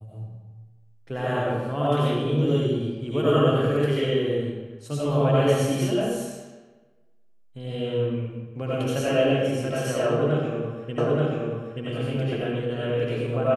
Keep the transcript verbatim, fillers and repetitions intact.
Claro, no, qué lindo. Y, y bueno, lo mejor es que son como varias islas. Eh, bueno, quizás la idea es visitarse a una, pero me imagino que también debe haber pequeños